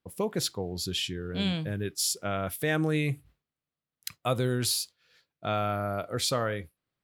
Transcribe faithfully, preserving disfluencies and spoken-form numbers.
focus goals this year, and, mm. and it's uh, family, others, uh, or sorry,